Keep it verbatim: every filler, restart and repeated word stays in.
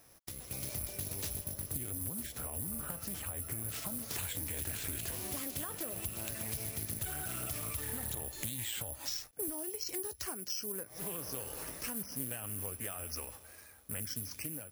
Ihren Wunschtraum hat sich Heike von Taschengeld erfüllt. Dank Lotto. Lotto, die Chance. Neulich in der Tanzschule. So, so. Tanzen lernen wollt ihr also. Menschenskinder.